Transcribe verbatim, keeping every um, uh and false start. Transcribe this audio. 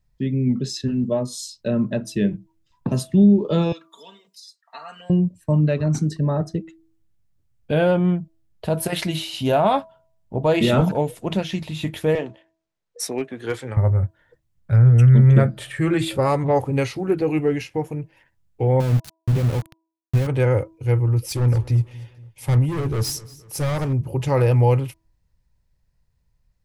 Deswegen ein bisschen was ähm, erzählen. Hast du äh, Grundahnung von der ganzen Thematik? Ähm, Tatsächlich ja, wobei ich Ja, auch auf unterschiedliche Quellen zurückgegriffen habe. Ähm, okay. natürlich haben wir auch in der Schule darüber gesprochen und dann auch während der Revolution auch die Familie des Zaren brutal ermordet.